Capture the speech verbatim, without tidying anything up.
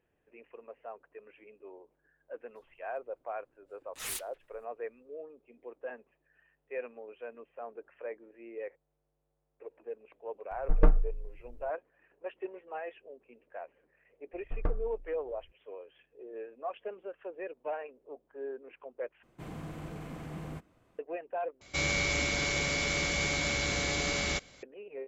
de informação que temos vindo a denunciar da parte das autoridades. Para nós é muito importante termos a noção de que freguesia é para podermos colaborar, para podermos juntar, mas temos mais um quinto caso. E por isso fica o meu apelo às pessoas. Nós estamos a fazer bem o que nos compete. Aguentar amigas